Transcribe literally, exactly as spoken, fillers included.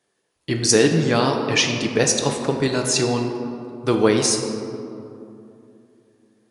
Im selben Jahr erschien die Best-of-Kompilation "The Ways".